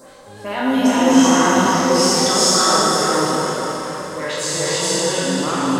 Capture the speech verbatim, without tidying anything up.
Family